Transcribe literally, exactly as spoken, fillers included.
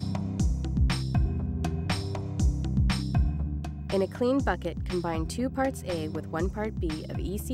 In a clean bucket, combine two parts A with one part B of E C